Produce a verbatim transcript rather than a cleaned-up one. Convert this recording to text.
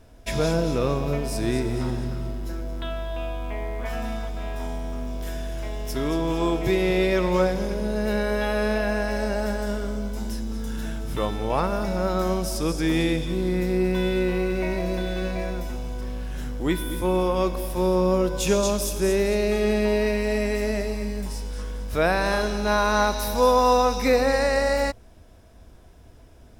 Velozzi to be rent from once to dear. We fought for justice, and not forget.